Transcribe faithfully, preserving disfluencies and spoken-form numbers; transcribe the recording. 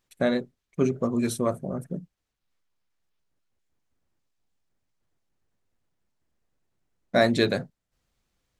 Bir tane çocuk var, hocası var falan filan. Bence de.